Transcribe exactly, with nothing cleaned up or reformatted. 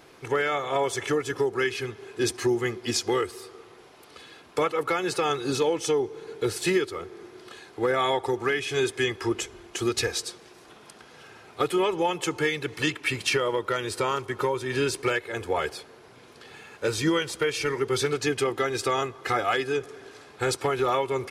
where our security cooperation is proving its worth. But Afghanistan is also a theatre where our cooperation is being put to the test. I do not want to paint a bleak picture of Afghanistan because it is black and white. As U N Special Representative to Afghanistan, Kai Eide, has pointed out on